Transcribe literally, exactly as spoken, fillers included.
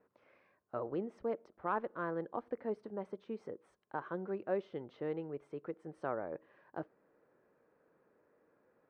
A windswept private island off the coast of Massachusetts, a hungry ocean churning with secrets and sorrow, a